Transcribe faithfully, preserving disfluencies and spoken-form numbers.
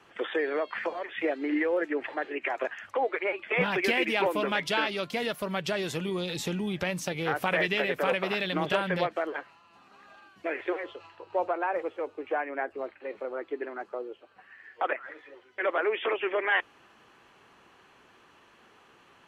Se il Roquefort sia migliore di un formaggio di capra. Comunque mi hai chiesto, ma chiedi al formaggiaio, perché... chiedi al formaggiaio se lui, se lui pensa che aspetta, fare vedere, fare vedere le non mutande. So se vuoi parlare. No, se può parlare questo Cruciani un attimo al telefono, vorrei chiedere una cosa. Vabbè, però lui solo sui formaggi.